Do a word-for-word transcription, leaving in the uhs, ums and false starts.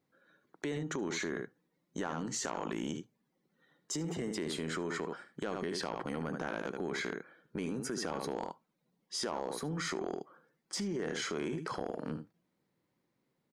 编著是杨小黎。今天建勋叔叔要给小朋友们带来的故事名字叫做《小松鼠借水桶》。